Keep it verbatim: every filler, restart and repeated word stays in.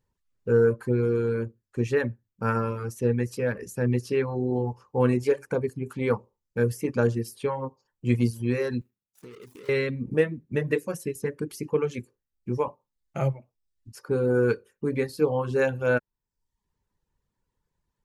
heu, que que j'aime. Ben, c'est un métier c'est un métier où on est direct avec le client. Il y a aussi de la gestion, du visuel et même même des fois, c'est c'est un peu psychologique, tu vois? Ah bon? Parce que oui, bien sûr, on gère,